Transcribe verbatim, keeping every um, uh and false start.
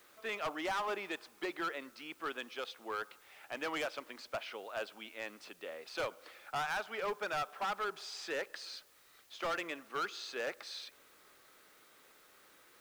thing, a reality that's bigger and deeper than just work. And then we got something special as we end today. So uh, as we open up Proverbs six, starting in verse six,